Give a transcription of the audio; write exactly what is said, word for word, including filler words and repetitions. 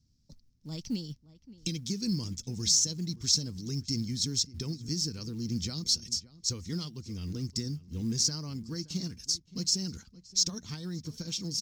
Like me. Like me. In a given month, over seventy percent of LinkedIn users don't visit other leading job sites. So if you're not looking on LinkedIn, you'll miss out on great candidates like Sandra. Start hiring professionals